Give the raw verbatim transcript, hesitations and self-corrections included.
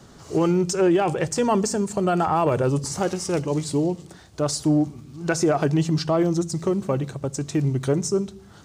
Und äh, ja, erzähl mal ein bisschen von deiner Arbeit. Also zurzeit ist es ja, glaube ich, so, dass, du, dass ihr halt nicht im Stadion sitzen könnt, weil die Kapazitäten begrenzt sind.